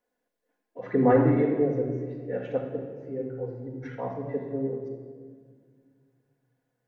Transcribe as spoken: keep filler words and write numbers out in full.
Auf Gemeindeebene setzt sich der Stadtbezirk aus sieben Straßenvierteln und